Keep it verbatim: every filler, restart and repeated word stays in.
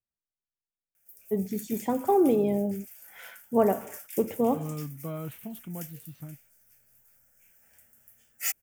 D'ici cinq ans, mais euh, voilà. Et toi? Euh, bah, je pense que moi, d'ici cinq